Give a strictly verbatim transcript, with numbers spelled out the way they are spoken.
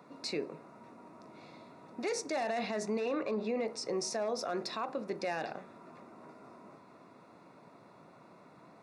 two. This data has name and units in cells on top of the data.